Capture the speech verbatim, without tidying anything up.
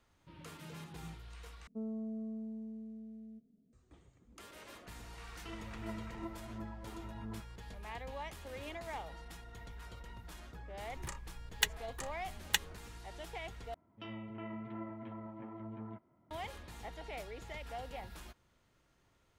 No matter what, three in a row. Good. Just go for it. That's okay. Go. That's okay. Reset. Go again.